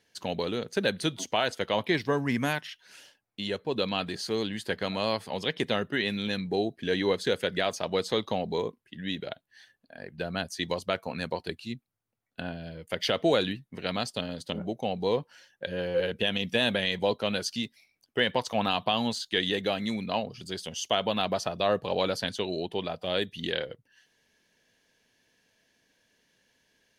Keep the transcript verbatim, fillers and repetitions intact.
ce combat-là. Tu sais, d'habitude, tu perds, tu fais comme, OK, je veux un rematch. Il n'a pas demandé ça. Lui, c'était comme off. On dirait qu'il était un peu in limbo. Puis le U F C a fait, garde, ça va être ça le combat. Puis lui, ben, évidemment, il va se battre contre n'importe qui. Euh, fait que chapeau à lui. Vraiment, c'est un, c'est un beau combat. Euh, puis en même temps, ben, Volkanovski, peu importe ce qu'on en pense, qu'il ait gagné ou non, je veux dire, c'est un super bon ambassadeur pour avoir la ceinture autour de la tête. Puis. Euh,